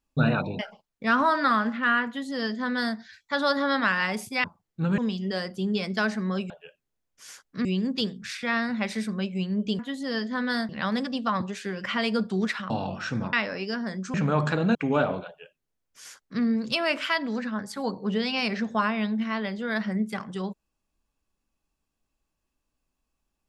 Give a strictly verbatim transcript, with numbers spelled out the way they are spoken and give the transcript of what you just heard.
东南亚对，然后呢，他就是他们，他说他们马来西亚那边著名的景点叫什么云嗯云顶山还是什么云顶，就是他们，然后那个地方就是开了一个赌场，哦是吗？那有一个很著，为什么要开的那多呀？我感觉嗯，因为开赌场，其实我我觉得应该也是华人开的，就是很讲究